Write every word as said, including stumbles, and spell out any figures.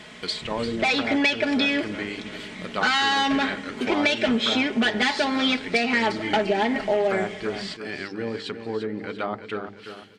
that you can make them do. Um, you can make them shoot, but that's only if they have a gun or... Practice and really supporting a doctor